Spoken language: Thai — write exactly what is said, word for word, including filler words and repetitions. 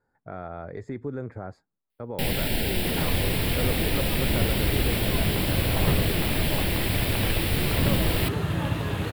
เอ่อเอซี่พูดเรื่อง trust เขาบอกว่าแบบเราเราพูดเราพูดกันเราจะพูดเรื่องอะไร